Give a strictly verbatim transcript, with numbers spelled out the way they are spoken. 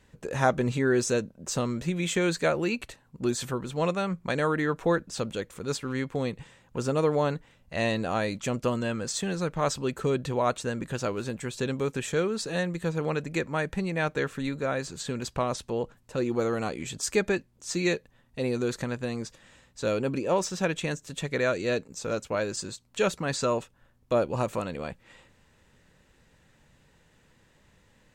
that happened here is that some T V shows got leaked. Lucifer was one of them. Minority Report, subject for this review point, was another one. And I jumped on them as soon as I possibly could to watch them because I was interested in both the shows and because I wanted to get my opinion out there for you guys as soon as possible, tell you whether or not you should skip it, see it, any of those kind of things. So nobody else has had a chance to check it out yet, so that's why this is just myself, but we'll have fun anyway.